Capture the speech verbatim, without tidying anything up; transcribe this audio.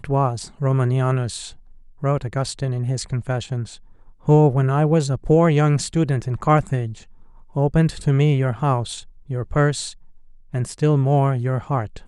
'Twas Romanianus, wrote Augustine in his Confessions, who, when I was a poor young student in Carthage, opened to me your house, your purse, and still more your heart.